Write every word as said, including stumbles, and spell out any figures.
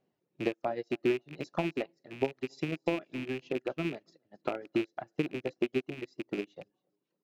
The fire situation is complex, and both the Singapore and Malaysia governments and authorities are still investigating the situation.